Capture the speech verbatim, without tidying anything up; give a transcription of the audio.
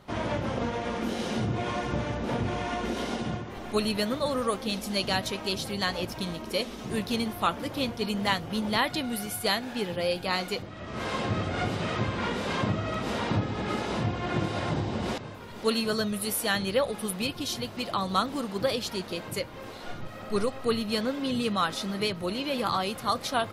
Bolivya'nın Oruro kentinde gerçekleştirilen etkinlikte ülkenin farklı kentlerinden binlerce müzisyen bir araya geldi. Bolivyalı müzisyenlere otuz bir kişilik bir Alman grubu da eşlik etti. Grup Bolivya'nın milli marşını ve Bolivya'ya ait halk şarkılarını